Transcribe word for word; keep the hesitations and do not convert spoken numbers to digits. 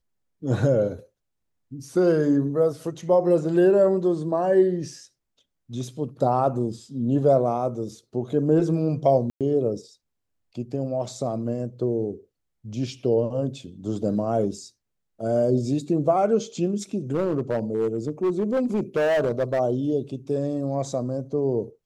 É, não sei, o bras- futebol brasileiro é um dos mais disputados, nivelados, porque mesmo um Palmeiras, que tem um orçamento destoante dos demais, é, existem vários times que ganham do Palmeiras, inclusive um Vitória da Bahia, que tem um orçamento